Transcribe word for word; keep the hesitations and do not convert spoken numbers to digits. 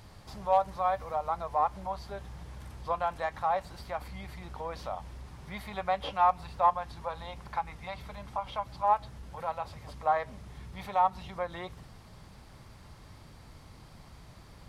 worden seid oder lange warten musstet, sondern der Kreis ist ja viel, viel größer. Wie viele Menschen haben sich damals überlegt, kandidiere ich für den Fachschaftsrat oder lasse ich es bleiben? Wie viele haben sich überlegt,